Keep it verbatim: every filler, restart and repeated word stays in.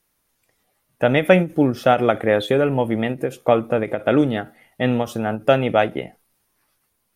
També va impulsar la creació del Moviment Escolta de Catalunya, en mossèn Antoni Batlle.